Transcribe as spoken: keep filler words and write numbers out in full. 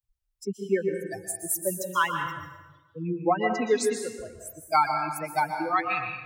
to hear his best, to spend time with him. When you run into your secret place with God and you say, God, here I am.